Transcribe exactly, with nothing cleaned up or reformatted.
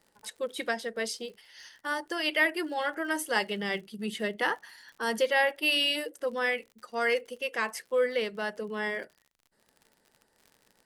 কাজ করছি পাশাপাশি। আ তো এটা আরকি monotonous লাগে না আরকি বিষয়টা। আ যেটা আরকি তোমার ঘরে থেকে কাজ করলে বা তোমার